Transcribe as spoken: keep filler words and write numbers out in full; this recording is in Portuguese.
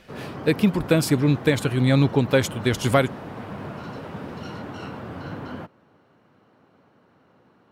Que importância, Bruno, tem esta reunião no contexto destes vários